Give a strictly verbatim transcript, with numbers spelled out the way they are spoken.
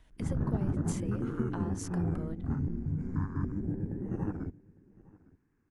Is it quite safe? Asked Gunboat.